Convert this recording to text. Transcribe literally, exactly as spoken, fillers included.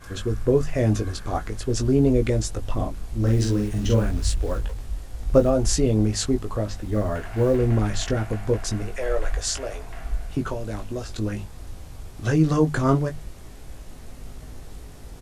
with both hands in his pockets, was leaning against the pump, lazily enjoying the sport. But on seeing me sweep across the yard, whirling my strap of books in the air like a sling, he called out lustily, "Lay low, Conwick."